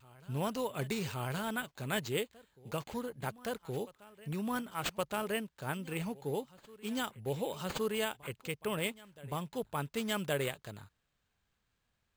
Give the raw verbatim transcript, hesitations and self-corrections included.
ᱱᱚᱶᱟ ᱫᱚ ᱟᱹᱰᱤ ᱦᱟᱦᱟᱲᱟ ᱟᱱᱟᱜ ᱠᱟᱱᱟ ᱡᱮ ᱜᱟᱹᱠᱷᱩᱲ ᱰᱟᱠᱛᱟᱨ ᱠᱚ ᱧᱩᱢᱟᱱ ᱦᱟᱥᱯᱟᱛᱟᱞ ᱨᱮᱱ ᱠᱟᱱ ᱨᱮᱦᱚᱸ ᱠᱚ ᱤᱧᱟᱹᱜ ᱵᱚᱦᱚᱜ ᱦᱟᱹᱥᱩ ᱨᱮᱭᱟᱜ ᱮᱴᱠᱮᱴᱚᱬᱮ ᱵᱟᱝᱠᱚ ᱯᱟᱱᱛᱮ ᱧᱟᱢ ᱫᱟᱲᱮᱭᱟᱜ ᱠᱟᱱᱟ ᱾